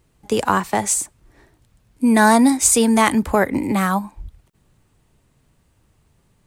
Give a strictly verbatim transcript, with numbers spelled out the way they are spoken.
the office. None seemed that important now.